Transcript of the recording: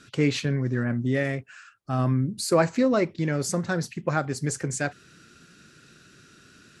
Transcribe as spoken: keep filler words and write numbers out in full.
certification, with your M B A. Um, so I feel like, you know, sometimes people have this misconception